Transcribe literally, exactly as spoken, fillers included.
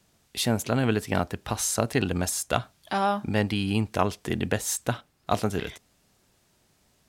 känslan är väl lite grann att det passar till det mesta. Ja. Men det är inte alltid det bästa alternativet.